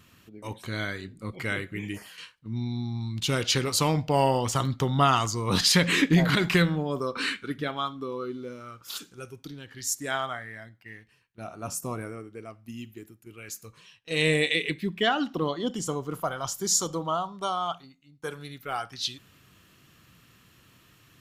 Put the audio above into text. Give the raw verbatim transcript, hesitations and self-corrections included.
di Ok, ok, quindi mm, cioè, ce lo, sono un po' San Tommaso, cioè, in Eh, qualche modo, richiamando il- la dottrina cristiana e anche la, la storia de- della Bibbia e tutto il resto. E, e- e più che altro, io ti stavo per fare la stessa domanda in, in termini pratici.